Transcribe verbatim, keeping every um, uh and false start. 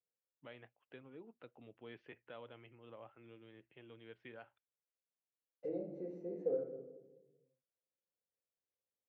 vainas que a usted no le gusta, como puede ser estar ahora mismo trabajando en la uni- en la universidad. Sí, sí, sí, se ve.